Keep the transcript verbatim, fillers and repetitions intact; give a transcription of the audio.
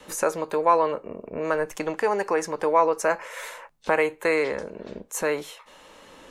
все змотивувало, у мене такі думки виникли, і змотивувало це перейти цей